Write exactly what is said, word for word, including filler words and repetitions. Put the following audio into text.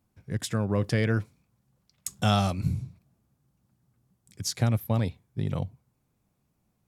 external rotator. Um, it's kind of funny, you know,